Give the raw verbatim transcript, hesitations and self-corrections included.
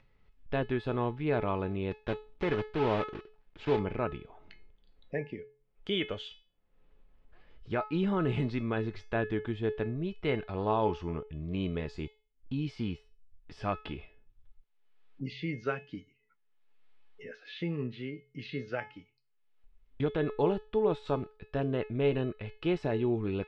täytyy sanoa vieraalleni, että tervetuloa Suomen radioon. Thank you. Kiitos. Ja ihan ensimmäiseksi täytyy kysyä, että miten lausun nimesi Ishizaki? Ishizaki. Yes, Shinji Ishizaki. Joten olet tulossa tänne meidän kesäjuhlille